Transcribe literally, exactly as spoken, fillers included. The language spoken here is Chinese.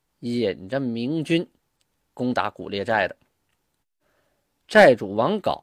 引着明军攻打古列寨的。寨主王杲